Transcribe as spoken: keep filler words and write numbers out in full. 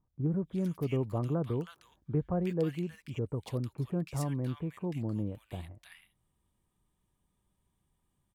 European ᱠᱚᱫᱚ ᱵᱟᱝᱞᱟ ᱫᱚ ᱵᱮᱯᱟᱨᱤ ᱞᱟᱹᱜᱤᱫ ᱡᱚᱛᱚᱠᱷᱚᱱ ᱠᱤᱥᱟᱹᱬ ᱴᱷᱟᱣ ᱢᱮᱱᱛᱮ ᱠᱚ ᱢᱚᱱᱮᱭᱮᱫ ᱛᱟᱦᱮᱸ ᱾